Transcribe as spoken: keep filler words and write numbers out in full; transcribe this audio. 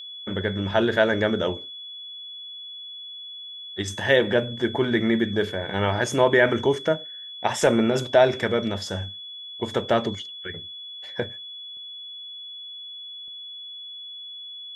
بجد المحل فعلا جامد قوي. يستحق بجد كل جنيه بيدفع. انا بحس ان هو بيعمل كفته احسن من الناس بتاع الكباب نفسها. الكفته بتاعته مش طبيعيه.